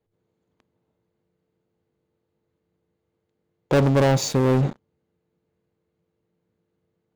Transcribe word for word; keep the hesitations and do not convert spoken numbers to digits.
Подбрасывай.